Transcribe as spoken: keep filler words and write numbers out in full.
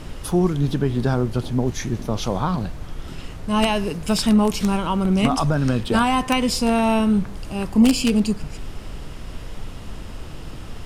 Voelde niet een beetje duidelijk dat die motie het wel zou halen? Nou ja, het was geen motie, maar een amendement. Een amendement, ja. Nou ja, tijdens de uh, uh, commissie hebben we natuurlijk